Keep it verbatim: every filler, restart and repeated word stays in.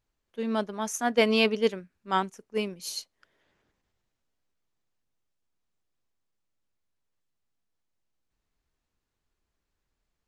Duymadım. Aslında deneyebilirim. Mantıklıymış.